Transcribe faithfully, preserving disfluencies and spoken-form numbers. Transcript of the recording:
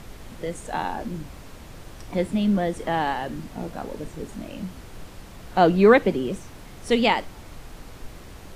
this, um, his name was, um, oh god, what was his name? Oh, Euripides. So yeah,